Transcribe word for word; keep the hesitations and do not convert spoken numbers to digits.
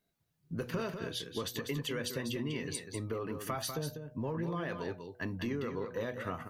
The purpose was to interest engineers in building faster, more reliable and durable aircraft.